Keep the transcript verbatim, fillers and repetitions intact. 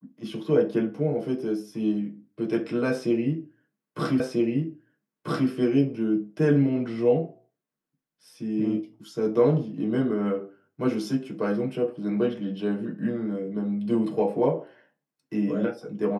Et surtout à quel point, en fait, heu, c'est peut-être la série pré la série préférée de tellement de gens. C'est Mmh. Je trouve ça dingue et même, heu, moi je sais que par exemple, tu vois, Prison Break, je l'ai déjà vu une, heu, même deux ou trois fois et là, Ouais. ça me dérange